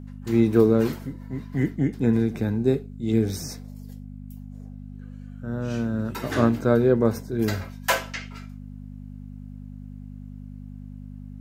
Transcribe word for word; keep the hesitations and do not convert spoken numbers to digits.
videolar yüklenirken de yeriz. Ha, Antalya bastırıyor.